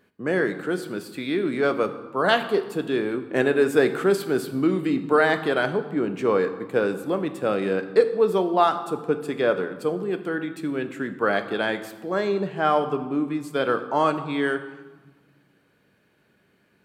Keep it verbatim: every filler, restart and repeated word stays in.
Merry Christmas to you. You have a bracket to do, and it is a Christmas movie bracket. I hope you enjoy it because, let me tell you, it was a lot to put together. It's only a thirty-two entry bracket. I explain how the movies that are on here